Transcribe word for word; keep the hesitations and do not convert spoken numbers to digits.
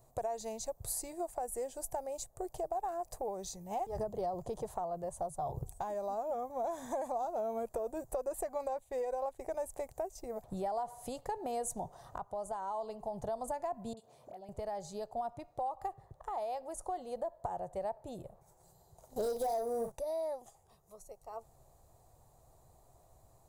pra gente é possível fazer justamente porque é barato hoje, né? E a Gabriela, o que que fala dessas aulas? Ah, ela ama, ela ama. Todo, toda segunda-feira ela fica na expectativa. E ela fica mesmo. Após a aula, encontramos a Gabi. Ela interagia com a Pipoca, a égua escolhida para a terapia. Você cava